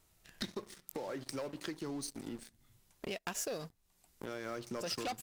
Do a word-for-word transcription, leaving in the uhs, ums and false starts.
Boah, ich glaube, ich krieg hier Husten, Eve. Ja, ach so. Ja, ja, ich glaube schon. Klopfen?